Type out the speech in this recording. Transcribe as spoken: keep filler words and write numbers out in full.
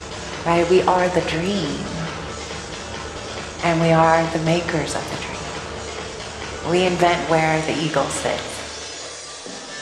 right? We are the dream, and we are the makers of the dream. We invent where the eagle sits.